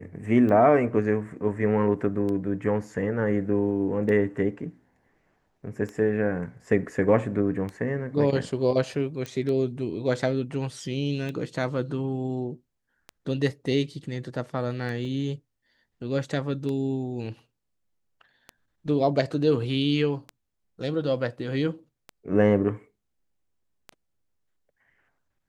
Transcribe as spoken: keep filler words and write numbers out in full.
Vi lá, inclusive eu vi uma luta do, do John Cena e do Undertaker. Não sei se você já. Você, você gosta do John Cena? Como é que é? Gosto, gosto, gostei do, do, eu gostava do John Cena, gostava do, do Undertaker, que nem tu tá falando aí. Eu gostava do, do Alberto Del Rio. Lembra do Alberto Del Rio? Lembro.